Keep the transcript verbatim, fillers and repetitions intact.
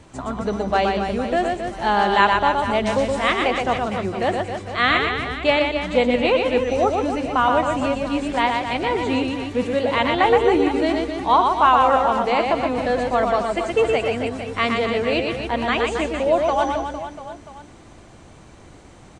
onto the mobile computers, uh, laptops, netbooks and desktop computers, and can generate reports using Power C F G slash energy, which will analyze the usage of power on their computers for about sixty seconds and generate a nice report on